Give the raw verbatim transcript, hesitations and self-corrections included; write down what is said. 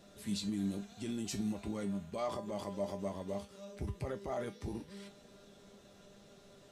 fii si Médina jël nañ suñu matuwaay bu baax a baax a baax a baax a baax pour préparer pour